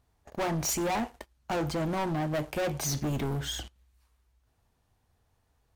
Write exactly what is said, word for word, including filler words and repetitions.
quansiat el genoma d'aquests virus.